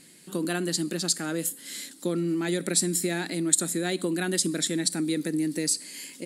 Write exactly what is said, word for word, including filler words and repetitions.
con grandes empresas cada vez con mayor presencia en nuestra ciudad y con grandes inversiones también pendientes